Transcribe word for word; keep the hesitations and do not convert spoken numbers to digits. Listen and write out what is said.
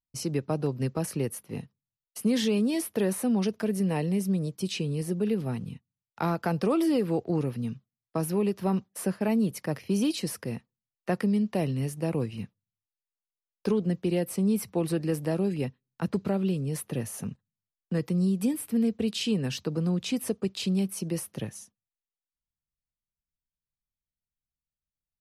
себе подобные последствия. Снижение стресса может кардинально изменить течение заболевания, а контроль за его уровнем позволит вам сохранить как физическое, так и ментальное здоровье. Трудно переоценить пользу для здоровья от управления стрессом. Но это не единственная причина, чтобы научиться подчинять себе стресс.